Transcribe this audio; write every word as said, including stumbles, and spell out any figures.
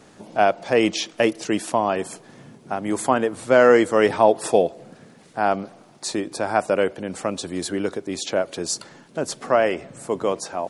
uh, page eight thirty-five. Um, you'll find it very, very helpful um, to, to have that open in front of you as we look at these chapters. Let's pray for God's help.